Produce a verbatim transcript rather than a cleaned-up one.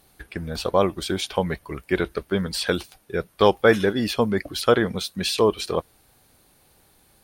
Märkimine saab alguse just hommikul, kirjutab Women's Health ja toob välja viis hommikust harjumust, mis soodustavad